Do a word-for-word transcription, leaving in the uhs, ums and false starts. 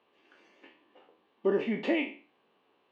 But if you take